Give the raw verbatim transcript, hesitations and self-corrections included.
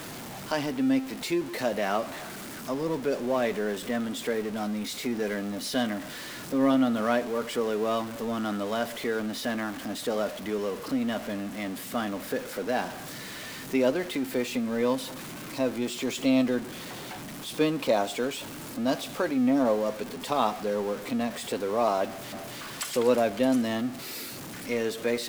I had to make the tube cutout a little bit wider, as demonstrated on these two that are in the center. The one on the right works really well. The one on the left here in the center, I still have to do a little cleanup and, and final fit for that. The other two fishing reels have just your standard spin casters, and that's pretty narrow up at the top there where it connects to the rod. So what I've done then is basically